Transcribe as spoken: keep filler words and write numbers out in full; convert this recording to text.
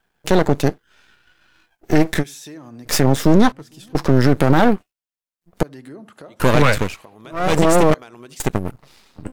quel à côté. Et que c'est un excellent souvenir, parce qu'il se trouve que le jeu est pas mal. Pas dégueu, en tout cas. Correct, ouais. Ouais, je crois. On m'a ouais, dit que c'était ouais. pas mal. On m'a dit que c'était pas mal.